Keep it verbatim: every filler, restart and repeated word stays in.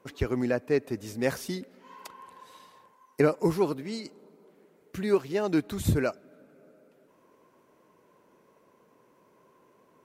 qui remuent la tête et disent merci. Et bien aujourd'hui, plus rien de tout cela.